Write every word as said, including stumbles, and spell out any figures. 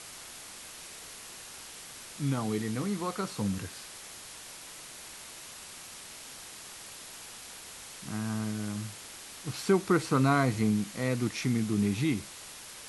Não, ele não invoca sombras. Ah, o seu personagem é do time do Neji?